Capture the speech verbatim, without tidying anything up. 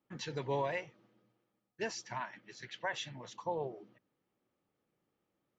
To the boy. This time his expression was cold.